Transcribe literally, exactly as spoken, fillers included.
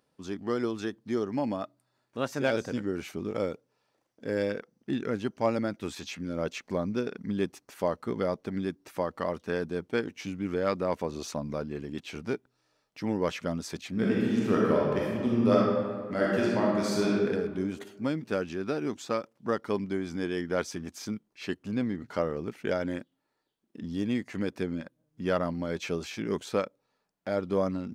olacak, böyle olacak diyorum ama siyasi görüş olur. Evet. Ee, bir önce parlamento seçimleri açıklandı. Millet İttifakı ve hatta Millet İttifakı artı H D P üç yüz bir veya daha fazla sandalyeyle geçirdi. Cumhurbaşkanlığı seçimleri üç tura kaldı. Bu durumda Merkez Bankası e, döviz tutmayı mı tercih eder yoksa bırakalım döviz nereye giderse gitsin şeklinde mi bir karar alır? Yani yeni hükümete mi yaranmaya çalışır yoksa Erdoğan'ın